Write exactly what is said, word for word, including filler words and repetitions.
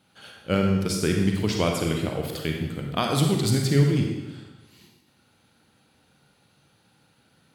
ähm, dass da eben mikroschwarze Löcher auftreten können. Ah, also gut, das ist eine Theorie.